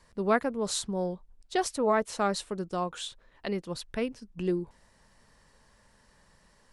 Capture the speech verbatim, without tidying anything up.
The wagon was small, just the right size for the dogs, and it was painted blue.